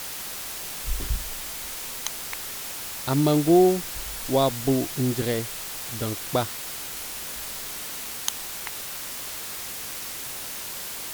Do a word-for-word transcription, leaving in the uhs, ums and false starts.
Amango wa bo ndre dankpa.